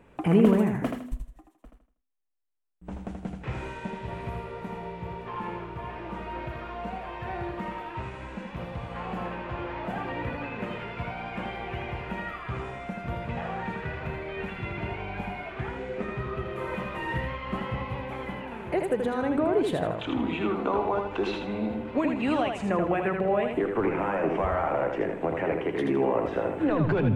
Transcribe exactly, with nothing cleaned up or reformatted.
anywhere. It's the John and Gordy Show. Do you know what this means? Wouldn't you like to know, Weather Boy? You're pretty high and far out, aren't you? What kind of kick are you on, son? No good.